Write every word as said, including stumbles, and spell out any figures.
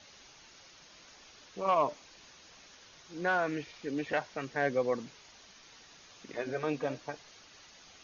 اه. لا، مش مش احسن حاجة برضه. يعني زمان كان